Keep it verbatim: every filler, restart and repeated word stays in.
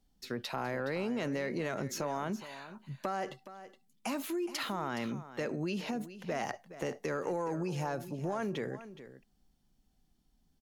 retiring, retiring and they're, you know, and so on. But every time that we have bet that there, or we have wondered